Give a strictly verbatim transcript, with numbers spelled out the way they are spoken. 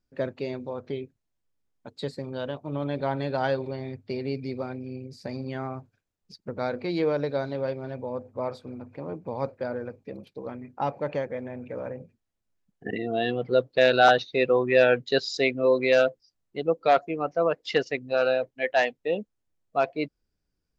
करके हैं, बहुत ही अच्छे सिंगर हैं। उन्होंने गाने गाए हुए हैं, तेरी दीवानी, सैया, इस प्रकार के ये वाले गाने भाई मैंने बहुत बार सुन रखे हैं भाई, बहुत प्यारे लगते हैं मुझको गाने। आपका क्या कहना है इनके बारे में? नहीं भाई, मतलब कैलाश खेर हो गया, अरिजीत सिंह हो गया, ये लोग काफी मतलब अच्छे सिंगर है अपने टाइम पे। बाकी